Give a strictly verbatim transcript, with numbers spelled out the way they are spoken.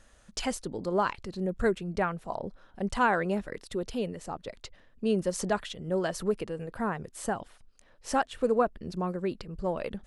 Testable delight at an approaching downfall, untiring efforts to attain this object, means of seduction no less wicked than the crime itself. Such were the weapons Marguerite employed.